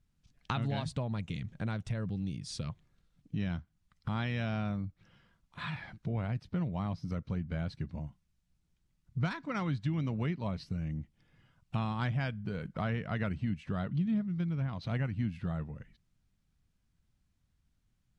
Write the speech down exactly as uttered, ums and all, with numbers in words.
I've okay. lost all my game, and I have terrible knees. So, yeah, I uh, boy, it's been a while since I played basketball. Back when I was doing the weight loss thing, uh, I had uh, I I got a huge drive. You haven't been to the house. I got a huge driveway.